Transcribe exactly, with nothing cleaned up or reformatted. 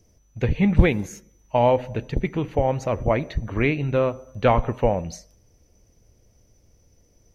The hindwings of the typical forms are white, grey in the darker forms.